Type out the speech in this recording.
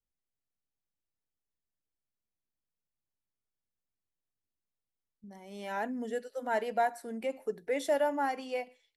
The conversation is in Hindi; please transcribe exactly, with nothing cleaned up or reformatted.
नहीं यार, मुझे तो तुम्हारी बात सुन के खुद पे शर्म आ रही है